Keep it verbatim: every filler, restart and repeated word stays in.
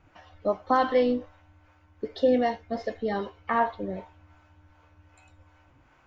but probably became a marsupium after it.